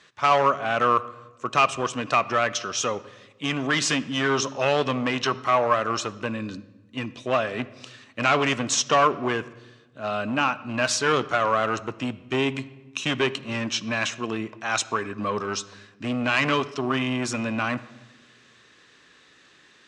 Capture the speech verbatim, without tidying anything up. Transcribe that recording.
power adder for top sportsman, top dragster. So in recent years, all the major power adders have been in, in play. And I would even start with uh, not necessarily power adders, but the big cubic inch naturally aspirated motors, the nine oh threes and the nine